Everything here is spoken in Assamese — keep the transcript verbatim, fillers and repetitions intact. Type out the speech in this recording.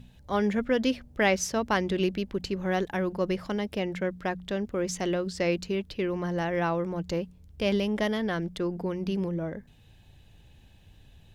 অন্ধ্ৰ প্ৰদেশ প্ৰাচ্য পাণ্ডুলিপি পুথিভঁৰাল আৰু গৱেষণা কেন্দ্ৰৰ প্ৰাক্তন পৰিচালক জয়ধীৰ থিৰুমালা ৰাওৰ মতে তেলেংগানা নামটো গোণ্ডী মূলৰ।